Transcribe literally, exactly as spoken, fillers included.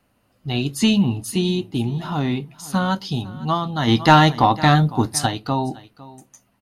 你知唔知點去沙田安麗街嗰間缽仔糕